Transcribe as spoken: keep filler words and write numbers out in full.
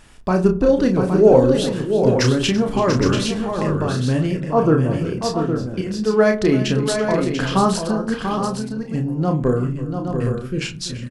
by the building of wharves, the dredging of harbors, and by many other methods. Indirect agents are constant, constant in number and efficiency.